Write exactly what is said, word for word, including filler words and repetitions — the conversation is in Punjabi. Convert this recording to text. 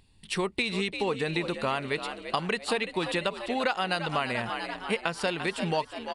ਛੋਟੀ ਜਿਹੀ ਭੋਜਨ ਦੀ ਦੁਕਾਨ ਵਿੱਚ ਅੰਮ੍ਰਿਤਸਰੀ ਕੁਲਚੇ ਦਾ ਪੂਰਾ ਆਨੰਦ ਮਾਣਿਆ। ਇਹ ਅਸਲ ਵਿੱਚ ਮੌਕਾ